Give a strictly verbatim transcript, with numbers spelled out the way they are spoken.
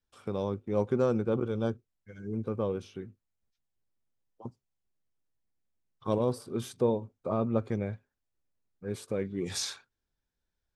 لو لو كده نتقابل هناك يوم تلاتة وعشرين. خلاص قشطة، أقابلك هناك. قشطة يا كبير.